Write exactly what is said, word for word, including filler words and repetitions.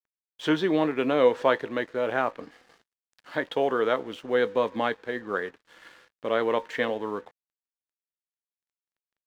Susie wanted to know if I could make that happen. I told her that was way above my pay grade, but I would up-channel the request.